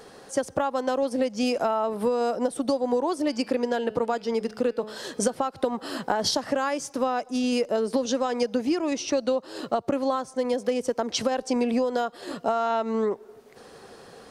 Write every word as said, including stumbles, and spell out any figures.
Ця справа на розгляді, в, на судовому розгляді, кримінальне провадження відкрито за фактом шахрайства і зловживання довірою щодо привласнення, здається, там чверті мільйона